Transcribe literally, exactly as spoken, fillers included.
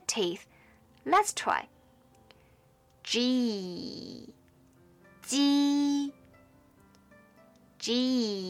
teeth. Let's try. G, G, G.